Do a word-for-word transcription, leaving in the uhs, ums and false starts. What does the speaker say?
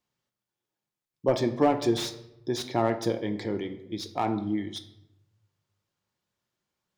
But in practice, this character encoding is unused.